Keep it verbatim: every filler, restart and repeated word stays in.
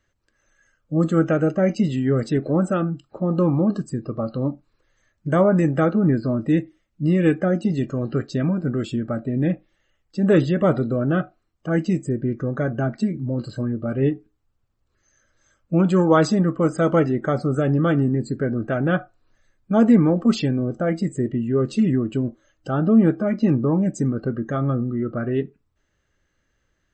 오조 다다 딱지 주요 제 권삼 콘도 모두 제도바도 다와딘 다도니 존티 니르 딱지 지존도 제모도 시바데네 진짜 예바도 도나 딱지 제비 존가 답지 모두 송유바레 오조 와신루 포사바지 가소자니마니 니츠페도다나 나디 몽푸시노 딱지 제비 요치 요중 단동요 딱진 동에 짐부터 비강한 거요바레